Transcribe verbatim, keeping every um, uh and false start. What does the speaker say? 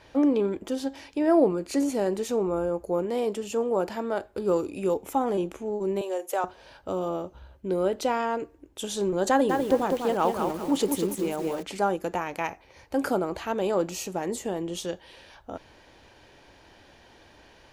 嗯，你们就是因为我们之前就是我们国内就是中国他们有有放了一部那个叫呃哪吒，就是哪吒的一个动画片，然后可能故事情节我知道一个大概，但可能他没有就是完全就是